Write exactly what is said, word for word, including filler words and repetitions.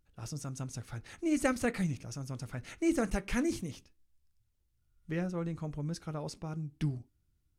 Lass uns am Samstag feiern. Nee, Samstag kann ich nicht. Lass uns Sonntag feiern. Nee, Sonntag kann ich nicht. Wer soll den Kompromiss gerade ausbaden? Du.